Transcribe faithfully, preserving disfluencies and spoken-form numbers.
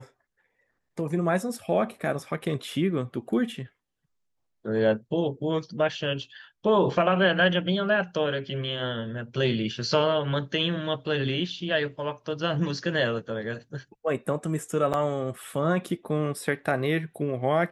Tô ouvindo mais uns rock, cara, uns rock antigo. Tu curte? Tá ligado? Pô, curto bastante. Pô, falar a verdade, é bem aleatório aqui minha, minha playlist. Eu só mantenho uma playlist e aí eu coloco todas as músicas nela, tá ligado? Pô, então tu mistura lá um funk com um sertanejo, com um rock.